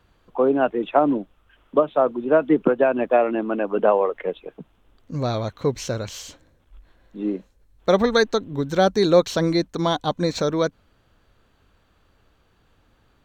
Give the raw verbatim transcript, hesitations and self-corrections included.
કોઈનાથી છાનું, બસ આ ગુજરાતી પ્રજાને કારણે મને બધા ઓળખે છે. વાહ વાહ, ખૂબ સરસ. જી પ્રફુલભાઈ, તો ગુજરાતી લોક સંગીતમાં આપની શરૂઆત